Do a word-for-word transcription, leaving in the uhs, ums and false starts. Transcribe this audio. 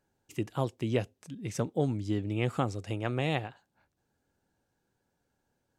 alltid gett liksom omgivningen chans att hänga med.